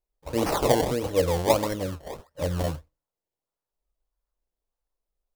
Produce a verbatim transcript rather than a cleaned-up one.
these courses where they run in and, and uh,